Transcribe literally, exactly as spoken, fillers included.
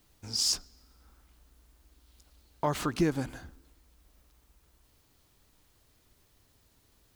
are forgiven.